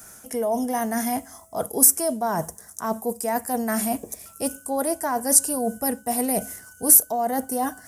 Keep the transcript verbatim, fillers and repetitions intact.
एक लौंग लाना है और उसके बाद आपको क्या करना है, एक कोरे कागज़ के ऊपर पहले उस औरत या